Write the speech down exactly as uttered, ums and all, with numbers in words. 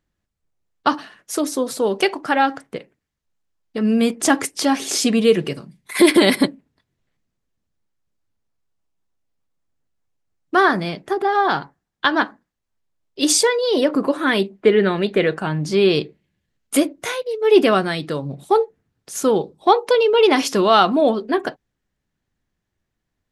あ、そうそうそう。結構辛くて。いや、めちゃくちゃ痺れるけどね。まあね、ただ、あ、まあ、一緒によくご飯行ってるのを見てる感じ、絶対に無理ではないと思う。ほん、そう。本当に無理な人は、もうなんか